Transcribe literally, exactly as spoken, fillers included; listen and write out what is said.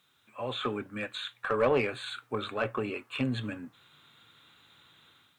also admits Kerellius was likely a kinsman